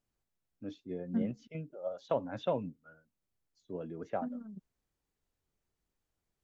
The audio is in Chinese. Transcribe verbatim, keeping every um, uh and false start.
那些年轻的少男少女们所留下的。嗯